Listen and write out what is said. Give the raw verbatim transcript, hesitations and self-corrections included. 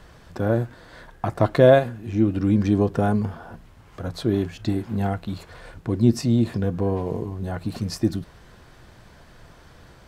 A také žiju druhým životem, pracuji vždy v nějakých podnicích nebo v nějakých institucích.